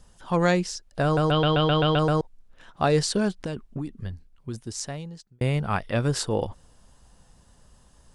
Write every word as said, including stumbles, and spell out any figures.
Horace L. I assert that Whitman was the sanest man I ever saw.